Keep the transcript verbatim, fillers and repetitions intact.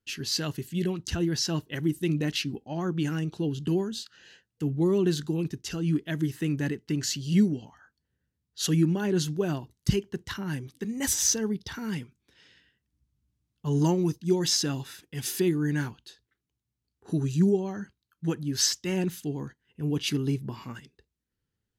yourself, if you don't tell yourself everything that you are behind closed doors, the world is going to tell you everything that it thinks you are. So you might as well take the time, the necessary time, alone with yourself and figuring out who you are, what you stand for, and what you leave behind.